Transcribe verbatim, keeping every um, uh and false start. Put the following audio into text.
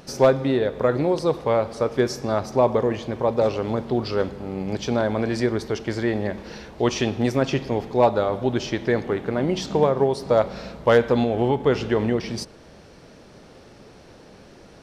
Слабее прогнозов, соответственно, слабые розничные продажи мы тут же начинаем анализировать с точки зрения очень незначительного вклада в будущие темпы экономического роста, поэтому вэ вэ пэ ждем не очень сильно.